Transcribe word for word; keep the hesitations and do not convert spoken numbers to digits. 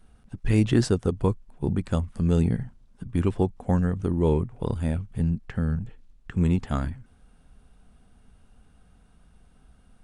The pages of the book will become familiar. The beautiful corner of the road will have been turned too many times.